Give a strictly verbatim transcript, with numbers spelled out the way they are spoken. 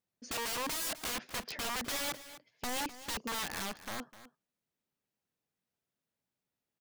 He is a member of fraternity Phi Sigma Alpha.